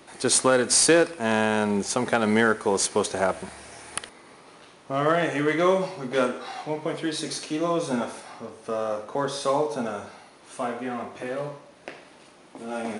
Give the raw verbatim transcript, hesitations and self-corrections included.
Just let it sit and some kind of miracle is supposed to happen. Alright, here we go. We've got one point three six kilos and a, of uh, coarse salt in a five gallon pail. Then I'm going